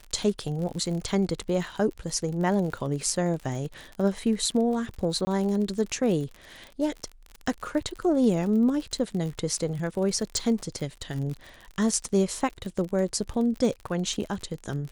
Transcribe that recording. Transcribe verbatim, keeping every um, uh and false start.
taking what was intended to be a hopelessly melancholy survey of a few small apples lying under the tree, yet a critical ear might have noticed in her voice a tentative tone as to the effect of the words upon Dick when she uttered them.